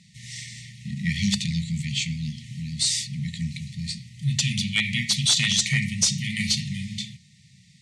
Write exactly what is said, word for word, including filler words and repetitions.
you have to look eventually, or else you become complacent. In terms of wing backs, which stage is Kane Vincent youngest at the moment?